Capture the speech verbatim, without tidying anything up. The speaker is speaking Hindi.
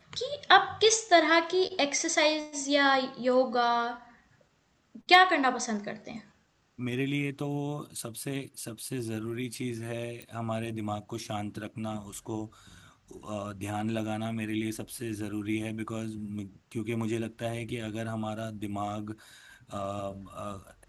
कि आप किस तरह की एक्सरसाइज या योगा क्या करना पसंद करते हैं? मेरे लिए तो सबसे सबसे ज़रूरी चीज़ है हमारे दिमाग को शांत रखना, उसको अ, ध्यान लगाना मेरे लिए सबसे ज़रूरी है। बिकॉज़ क्योंकि मुझे लगता है कि अगर हमारा दिमाग